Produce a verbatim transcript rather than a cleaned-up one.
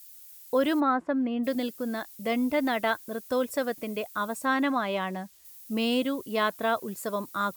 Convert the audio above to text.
ഒരു മാസം നീണ്ടുനിൽക്കുന്ന ദണ്ഡനട നൃത്തോത്സവത്തിന്റെ അവസാനമായാണ് മേരു യാത്രാ ഉത്സവം ആഘോഷിക്കുന്നത്.